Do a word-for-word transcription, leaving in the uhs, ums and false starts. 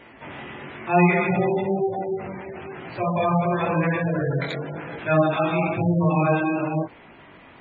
Ayon po sa pamamagitan ng aming mahal